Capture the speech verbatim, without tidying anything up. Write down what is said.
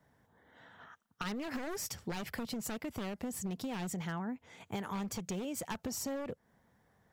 I'm your host, life coach and psychotherapist, Nikki Eisenhower, and on today's episode,